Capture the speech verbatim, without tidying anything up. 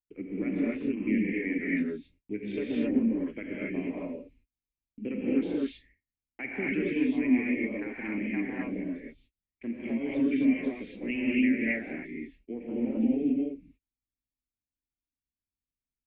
aggressive communication trainers with several more expected to follow. But of course, I could just remind you of what's happening in California, from cars and trucks to planes and air taxis, or from mobile